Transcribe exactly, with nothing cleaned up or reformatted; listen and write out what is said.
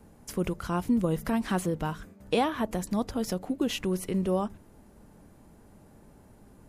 Fotografen Wolfgang Hasselbach. Er hat das Nordhäuser Kugelstoß Indoor